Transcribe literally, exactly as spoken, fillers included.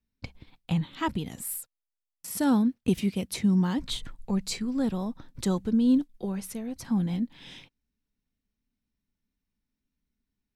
and happiness. So if you get too much or too little dopamine or serotonin,